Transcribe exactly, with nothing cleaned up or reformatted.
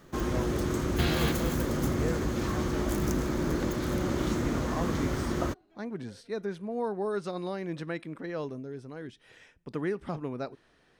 Languages. Yeah, there's more words online in Jamaican Creole than there is in Irish. But the real problem with that